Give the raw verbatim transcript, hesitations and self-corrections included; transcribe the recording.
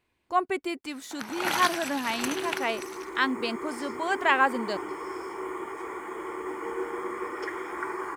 Competitive सुतनि हार होनो हायैनि थाखाय आं बेंकखौ जोबोद रागा जोंदों!